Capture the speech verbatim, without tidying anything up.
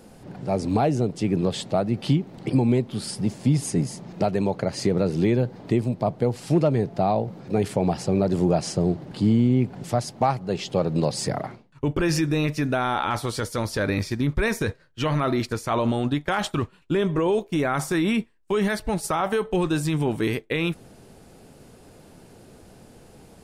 das mais antigas do nosso estado e que, em momentos difíceis da democracia brasileira, teve um papel fundamental na informação e na divulgação que faz parte da história do nosso Ceará. O presidente da Associação Cearense de Imprensa, jornalista Salomão de Castro, lembrou que a A C I foi responsável por desenvolver em